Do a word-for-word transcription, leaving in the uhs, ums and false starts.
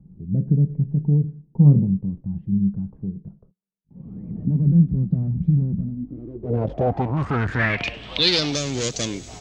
hogy bekövetkeztekor karbantartási munkák folytak. Maga bent volt a silóban, amikor a robbanás történt, viszont. Igen, benn voltam.